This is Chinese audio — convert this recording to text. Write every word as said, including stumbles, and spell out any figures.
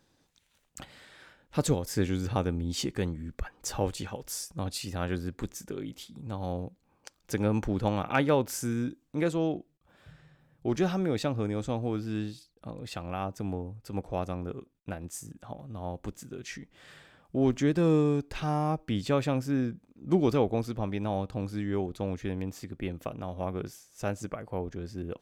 它最好吃的就是它的米血跟鱼板，超级好吃，然后其他就是不值得一提，然后整个很普通啊啊，要吃应该说，我觉得它没有像和牛涮或者是呃想拉这么这么夸张的难吃，好，然后不值得去。我觉得它比较像是，如果在我公司旁边，那我同事约我中午去那边吃个便饭，然后花个三四百块，我觉得是